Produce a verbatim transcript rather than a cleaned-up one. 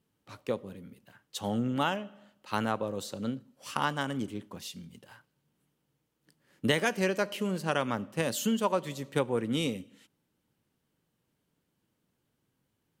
바뀌어버립니다. 정말 바나바로서는 화나는 일일 것입니다. 내가 데려다 키운 사람한테 순서가 뒤집혀버리니